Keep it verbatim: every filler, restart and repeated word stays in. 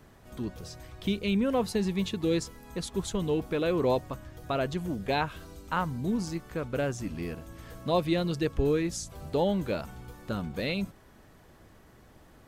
Tutas, que em mil novecentos e vinte e dois excursionou pela Europa para divulgar a música brasileira. Nove anos depois, Donga também